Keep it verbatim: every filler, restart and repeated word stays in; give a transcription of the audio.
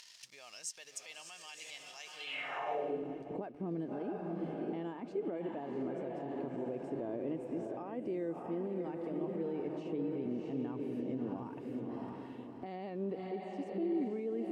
to be honest, but it's been on my mind again lately. Quite prominently, and I actually wrote about it in my substack a couple of weeks ago, and it's this idea of feeling like you're not really achieving enough in life. And it's just been really